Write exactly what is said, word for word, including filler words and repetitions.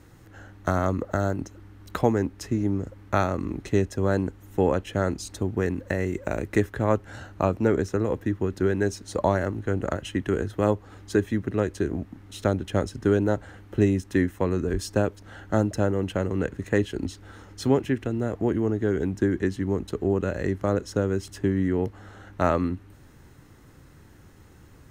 Um, and comment team um, Kia to N for a chance to win a uh, gift card. I've noticed a lot of people are doing this, so I am going to actually do it as well. So if you would like to stand a chance of doing that, please do follow those steps and turn on channel notifications. So once you've done that, what you want to go and do is you want to order a valet service to your um,